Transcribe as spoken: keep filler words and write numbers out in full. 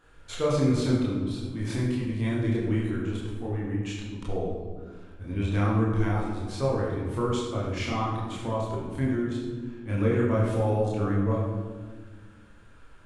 Discussing the symptoms, we think he began to get weaker just before we reached the pole, and then his downward path is accelerated, first by the shock of his frostbitten fingers, and later by falls during run.